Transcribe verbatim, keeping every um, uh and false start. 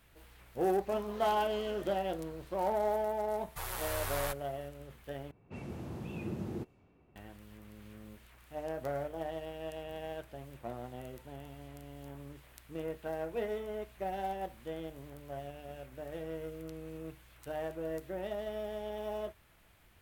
Open eyes and soul everlasting and everlasting punishment. Meet the wicked in that day, that regret